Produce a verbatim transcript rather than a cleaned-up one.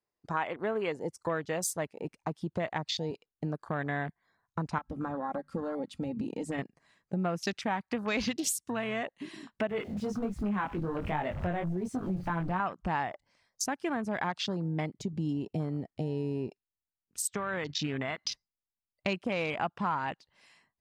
pot. It really is. It's gorgeous. Like it, I keep it actually in the corner on top of my water cooler, which maybe isn't the most attractive way to display it, but it just makes me happy to look at it. But I've recently found out that succulents are actually meant to be in a storage unit, aka a pot,